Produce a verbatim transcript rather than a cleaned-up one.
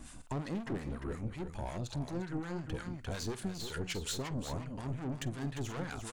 On entering the room, he paused and glared around him, as if in search of someone on whom to vent his wrath.